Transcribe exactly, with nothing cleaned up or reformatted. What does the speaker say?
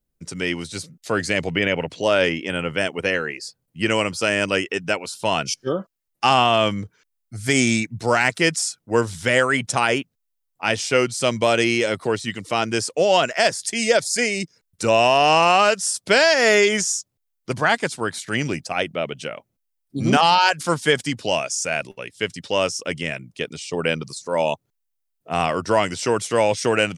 to me was just, for example, being able to play in an event with Ares. You know what I'm saying? Like it, that was fun. Sure. Um, the brackets were very tight. I showed somebody, of course, you can find this on S T F C dot space. The brackets were extremely tight, Bubba Joe. Mm-hmm. Not for fifty plus, sadly. fifty plus, again, getting the short end of the straw, uh, or drawing the short straw, short end of